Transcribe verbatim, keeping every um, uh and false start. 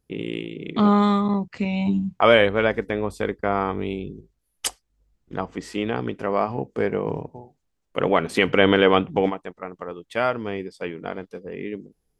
Y, Ah, ok. a ver, es verdad que tengo cerca mi, la oficina, mi trabajo, pero, pero bueno, siempre me levanto un poco más temprano para ducharme y desayunar antes de irme.